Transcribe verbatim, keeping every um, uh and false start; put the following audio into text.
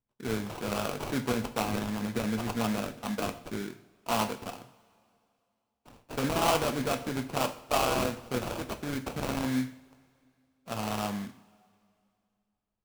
is uh, super inspiring, and again, this is one that I come back to all the time. So now that we got through the top five, so six through ten, um,